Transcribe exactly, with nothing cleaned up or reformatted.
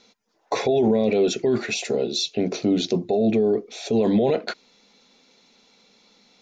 Colorado's orchestras include the Boulder Philharmonic.